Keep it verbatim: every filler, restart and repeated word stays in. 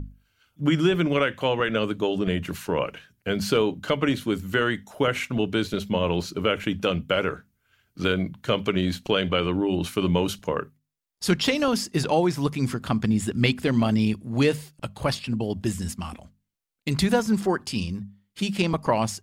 We live in what I call right now the golden age of fraud. And so companies with very questionable business models have actually done better than companies playing by the rules for the most part. So Chanos is always looking for companies that make their money with a questionable business model. In two thousand fourteen, he came across